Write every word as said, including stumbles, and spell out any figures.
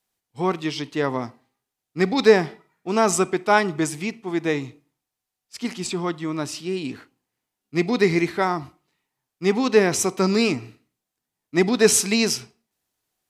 гордість життєва. Не буде у нас запитань без відповідей, скільки сьогодні у нас є їх. Не буде гріха, не буде сатани, не буде сліз,